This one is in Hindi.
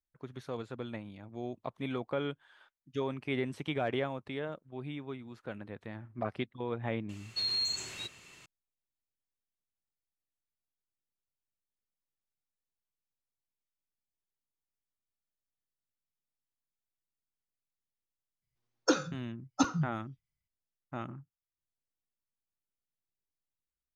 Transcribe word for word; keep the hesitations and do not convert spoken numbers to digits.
कुछ भी सर्विसेबल नहीं है। वो अपनी लोकल जो उनकी एजेंसी की गाड़ियां होती है वो ही वो यूज़ करने देते हैं, बाकी तो है ही नहीं। हम्म। हाँ। हाँ।